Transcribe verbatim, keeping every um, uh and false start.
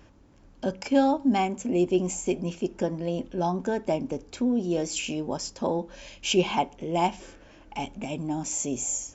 A cure meant living significantly longer than the two years she was told she had left at diagnosis